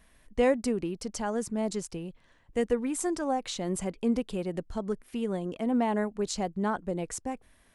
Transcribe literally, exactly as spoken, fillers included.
their duty to tell His Majesty that the recent elections had indicated the public feeling in a manner which had not been expected.